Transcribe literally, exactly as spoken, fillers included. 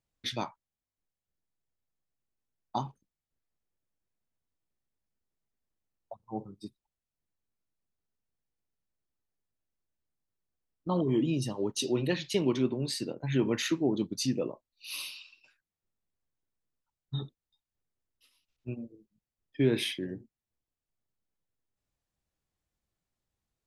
是吧？啊，我可能记，那我有印象，我记我应该是见过这个东西的，但是有没有吃过我就不记得了。嗯，确实。